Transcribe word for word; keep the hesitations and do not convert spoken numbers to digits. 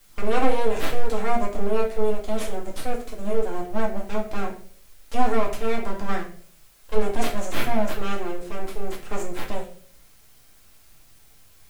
On the other hand, it seemed to her that the mere communication of the truth to the invalid would, without doubt, do her a terrible blow, and that this was a serious matter in Fantine's present state.